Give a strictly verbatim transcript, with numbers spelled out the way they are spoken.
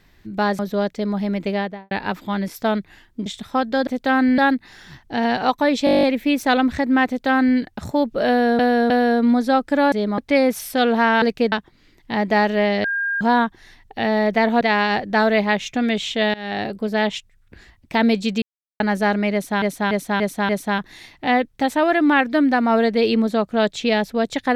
بعض موضوعات مهم دیگه در افغانستان خود دادتان. آقای شریفی سلام خدمتتان. خوب مذاکرات صلح که در در حال دور هشتمش گذشت کم جدی نظر میرسه. تصور مردم در مورد این مذاکرات چی است و چقدر